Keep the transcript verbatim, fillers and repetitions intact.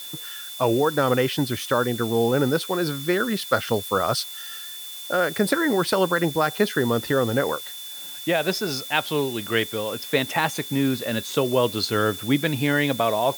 Award nominations are starting to roll in, and this one is very special for us, uh, considering we're celebrating Black History Month here on the network. Yeah, this is absolutely great, Bill. It's fantastic news, and it's so well-deserved. We've been hearing about all